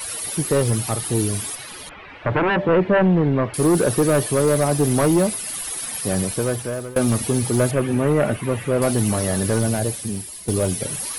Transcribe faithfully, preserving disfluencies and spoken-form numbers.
فاهم حرفيا. فانا شايفها ان المفروض اسيبها شويه بعد الميه، يعني اسيبها شويه بدل ما تكون كلها شرب ميه، اسيبها شويه بعد الميه، يعني ده اللي انا عرفته في الوالده.